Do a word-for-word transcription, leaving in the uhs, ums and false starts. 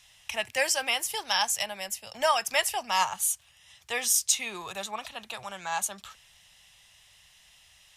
Connecticut. There's a Mansfield, Mass, and a Mansfield... No, it's Mansfield, Mass. There's two. There's one in Connecticut, one in Mass. I'm... Pr-